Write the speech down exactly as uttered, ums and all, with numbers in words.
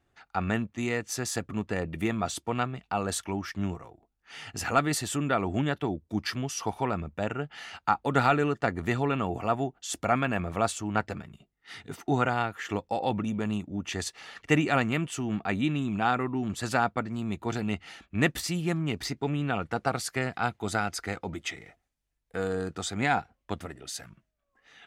a Mentiece sepnuté dvěma sponami a lesklou šňůrou. Z hlavy si sundal huňatou kučmu s chocholem per a odhalil tak vyholenou hlavu s pramenem vlasů na temeni. V Uhrách šlo o oblíbený účes, který ale Němcům a jiným národům se západními kořeny nepříjemně připomínal tatarské a kozácké obyčeje. E, to jsem já, potvrdil jsem.